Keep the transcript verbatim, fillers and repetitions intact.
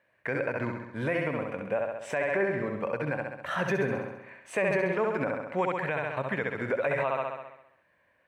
ꯀꯜ ꯑꯗꯨ ꯂꯩꯕ ꯃꯇꯝꯗ ꯁꯥꯏꯀꯜ ꯌꯣꯟꯕ ꯑꯗꯨꯅ ꯊꯥꯖꯗꯅ ꯁꯦꯟꯖꯪ ꯂꯧꯗꯨꯅ ꯄꯣꯠ ꯈꯔ ꯍꯥꯞꯄꯤꯔꯛꯄꯗꯨꯗ ꯑꯩꯍꯥꯛ